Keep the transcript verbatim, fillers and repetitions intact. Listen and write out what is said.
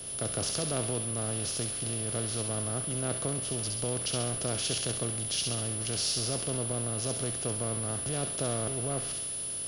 Ta kaskada wodna jest w tej chwili realizowana i na końcu wzbocza ta ścieżka ekologiczna już jest zaplanowana, zaprojektowana, wiata, ław.